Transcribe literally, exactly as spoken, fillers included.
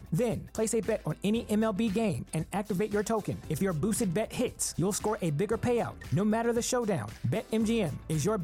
Then, place a bet on any M L B game and activate your token. If your boosted bet hits, you'll score a bigger payout, no matter the showdown. BetMGM is your